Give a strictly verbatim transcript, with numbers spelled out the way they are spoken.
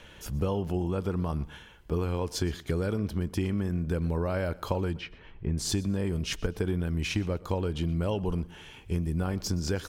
Belleville Leatherman. Belle hat sich gelernt mit ihm in der Moriah College in Sydney und später in einem Yeshiva College in Melbourne in den neunzehnhundertsechziger